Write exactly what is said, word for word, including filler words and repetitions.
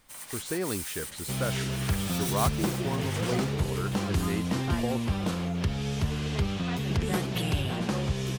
For sailing ships especially, the rocking form of wave motor has made propulsion.